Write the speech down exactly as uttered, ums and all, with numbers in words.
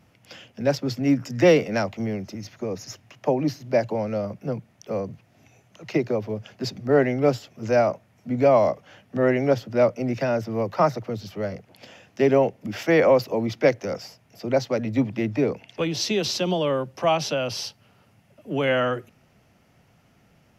And that's what's needed today in our communities, because the police is back on uh, you know, uh, a kick of uh, just murdering us without regard, murdering us without any kinds of uh, consequences, right? They don't fear us or respect us. So that's why they do what they do. Well, you see a similar process where